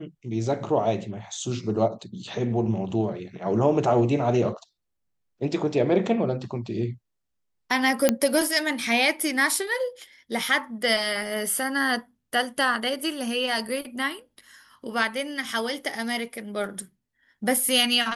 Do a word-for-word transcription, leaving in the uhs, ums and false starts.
بيذاكروا عادي، ما يحسوش بالوقت، بيحبوا الموضوع يعني، او اللي هم متعودين عليه اكتر. انت كنت امريكان ولا انت كنت ايه؟ انا كنت جزء من حياتي ناشونال لحد آه، سنة تالتة اعدادي اللي هي جريد ناين، وبعدين حولت امريكان برضو. بس يعني